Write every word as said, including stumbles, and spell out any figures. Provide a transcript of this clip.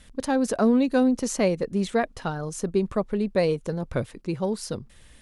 But I was only going to say that these reptiles have been properly bathed and are perfectly wholesome.